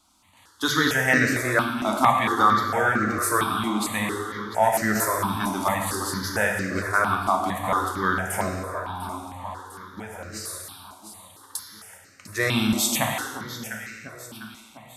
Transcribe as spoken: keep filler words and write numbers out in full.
Just raise your hand if you need a copy of God's Word and you prefer that you would stay off your phone and devices. Instead, you would have a copy of God's Word at home with us. James chapter